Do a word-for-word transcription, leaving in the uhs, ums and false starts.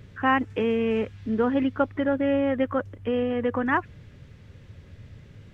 Han, eh, dos helicópteros de, de, eh, de CONAF